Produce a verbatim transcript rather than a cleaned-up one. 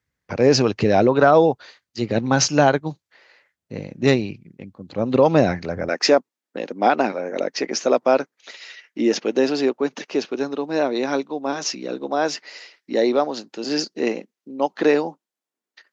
Parece, o el que ha logrado llegar más largo, eh, de ahí encontró Andrómeda, la galaxia hermana, la galaxia que está a la par, y después de eso se dio cuenta que después de Andrómeda había algo más y algo más, y ahí vamos. Entonces, eh, no creo